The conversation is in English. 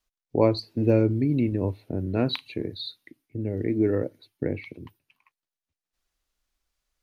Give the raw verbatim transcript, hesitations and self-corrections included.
What's the meaning of an asterisk in a regular expression?